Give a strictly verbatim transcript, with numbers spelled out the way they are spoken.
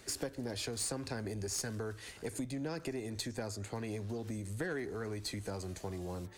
Expecting that show sometime in December. If we do not get it in two thousand twenty, it will be very early two thousand twenty-one.